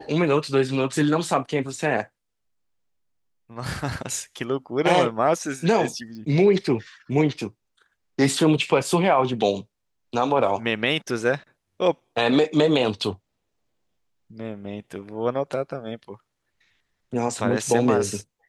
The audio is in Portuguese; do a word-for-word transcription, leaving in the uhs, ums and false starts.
Um minuto, dois minutos, ele não sabe quem você é. Nossa, que loucura, É, mano. Massa esse, esse não, tipo de. muito, muito. Esse filme, tipo, é surreal de bom. Na moral. Mementos, é? Ô, É Me- Memento. Memento, vou anotar também, pô. Nossa, muito Parece ser bom mesmo. massa.